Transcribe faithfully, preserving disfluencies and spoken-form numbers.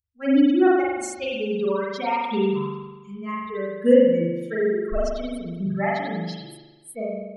When he drew up at the stable door, Jack came up, and after a good many friendly questions and congratulations, said,